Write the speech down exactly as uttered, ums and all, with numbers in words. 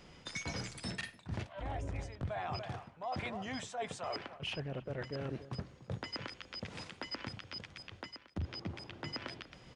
Gas is inbound. Marking new safe zone. Wish I got a better gun.